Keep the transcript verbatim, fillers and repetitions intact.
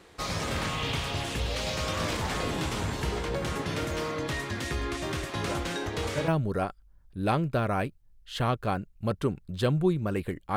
அகராமுரா, லாங்தாராய், ஷாகான் மற்றும் ஜம்புய் மலைகள்